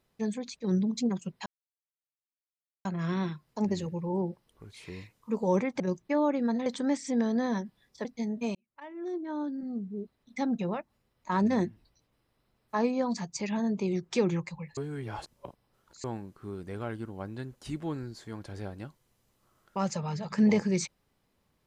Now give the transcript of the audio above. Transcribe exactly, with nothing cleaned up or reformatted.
는 솔직히 운동 신경 좋잖아, 음, 상대적으로. 그렇지. 그리고 어릴 때 몇 개월이면 할 때 좀 했으면은 잘 텐데, 빠르면 뭐 이, 삼 개월? 나는 음. 자유형 자체를 하는데 육 개월 이렇게 걸렸어. 어휴, 야, 어, 수영 그 내가 알기로 완전 기본 수영 자세 아니야? 맞아, 맞아. 근데 어, 그게